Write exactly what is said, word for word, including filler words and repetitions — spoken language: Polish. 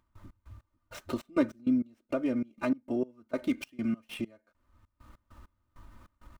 Stosunek z nim nie sprawia mi ani połowy takiej przyjemności jak